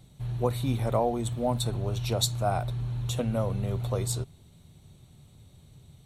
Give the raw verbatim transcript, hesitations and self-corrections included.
What he had always wanted was just that, to know new places.